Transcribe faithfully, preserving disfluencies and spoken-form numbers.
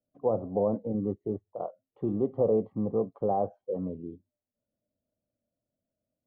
was born in Leicester to literate middle-class family.